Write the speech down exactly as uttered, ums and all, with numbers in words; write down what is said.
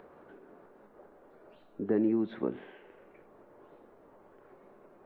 than usual.